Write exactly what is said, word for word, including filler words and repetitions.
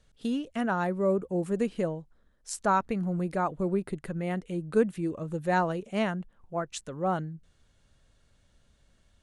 He and I rode over the hill, stopping when we got where we could command a good view of the valley and watch the run.